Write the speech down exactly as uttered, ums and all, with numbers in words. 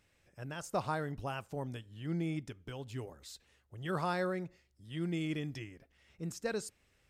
And that's the hiring platform that you need to build yours. When you're hiring, you need Indeed. Instead of